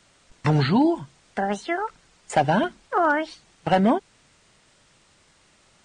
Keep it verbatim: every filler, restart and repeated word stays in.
Bonjour. Bonjour. Ça va? Oui. Vraiment?